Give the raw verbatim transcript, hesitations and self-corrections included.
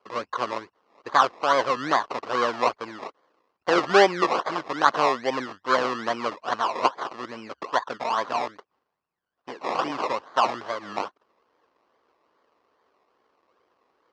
said Connor, "if I fire her neck at her own weapons. There's more mischief in that old woman's brain than was ever hatched within the crocodile's odd. Yet she shall sound him."